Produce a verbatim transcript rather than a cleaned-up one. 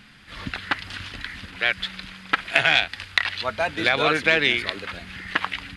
That what are these laboratory all the time?